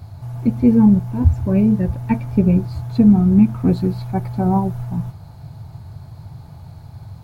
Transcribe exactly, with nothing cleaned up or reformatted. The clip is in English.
It is on the pathway that activates tumor necrosis factor alpha.